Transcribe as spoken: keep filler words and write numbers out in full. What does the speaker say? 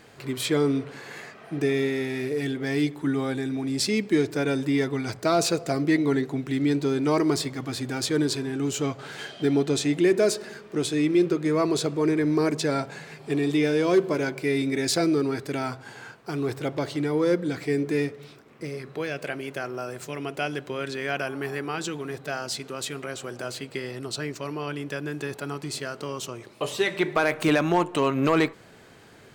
Inscripción del vehículo en el municipio, estar al día con las tasas, también con el cumplimiento de normas y capacitaciones en el uso de motocicletas, procedimiento que vamos a poner en marcha en el día de hoy para que ingresando a nuestra, a nuestra página web la gente eh, pueda tramitarla de forma tal de poder llegar al mes de mayo con esta situación resuelta. Así que nos ha informado el intendente de esta noticia a todos hoy. O sea que para que la moto no le